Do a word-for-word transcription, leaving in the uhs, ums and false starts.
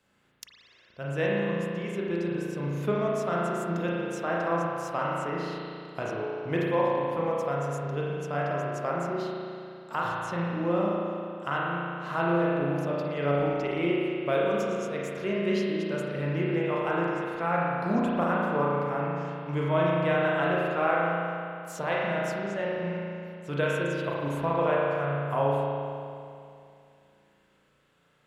Dann sende uns diese bitte bis zum fünfundzwanzigsten dritten zweitausendzwanzig, also Mittwoch, den fünfundzwanzigsten dritten zweitausendzwanzig, achtzehn Uhr an hallo at berufsoptimierer punkt de, weil uns ist es extrem wichtig, dass der Herr Nebeling auch alle diese Fragen gut beantworten kann und wir wollen ihm gerne alle Fragen zeitnah zusenden, sodass er sich auch gut vorbereiten kann auf